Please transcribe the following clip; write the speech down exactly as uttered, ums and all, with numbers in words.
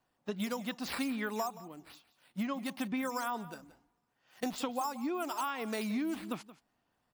that you don't get to see your loved ones. You don't get to be around them. And so while you and I may use the